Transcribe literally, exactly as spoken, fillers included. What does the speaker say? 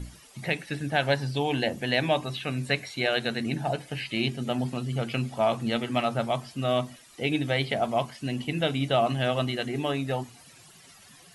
Die Texte sind teilweise so belämmert, dass schon ein Sechsjähriger den Inhalt versteht, und da muss man sich halt schon fragen, ja, will man als Erwachsener irgendwelche erwachsenen Kinderlieder anhören, die dann immer wieder